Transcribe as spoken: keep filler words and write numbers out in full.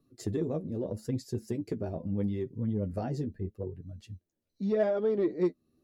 to do, haven't you? A lot of things to think about, and when you when you're advising people, I would imagine. Yeah, I mean, it, it